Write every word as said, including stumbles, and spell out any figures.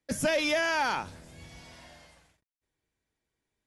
Say yeah.